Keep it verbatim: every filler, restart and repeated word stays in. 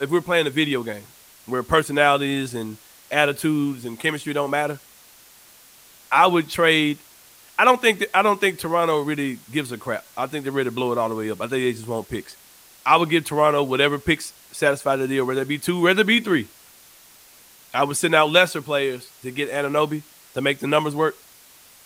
if we're playing a video game where personalities and attitudes and chemistry don't matter, I would trade. I don't think that, I don't think Toronto really gives a crap. I think they're ready to blow it all the way up. I think they just want picks. I would give Toronto whatever picks satisfy the deal, whether it be two, whether it be three. I would send out lesser players to get Anunoby to make the numbers work.